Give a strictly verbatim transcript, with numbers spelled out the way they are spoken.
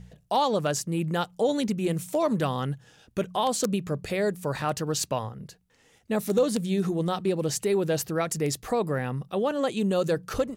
All of us need not only to be informed on, but also be prepared for how to respond. Now, for those of you who will not be able to stay with us throughout today's program, I want to let you know there couldn't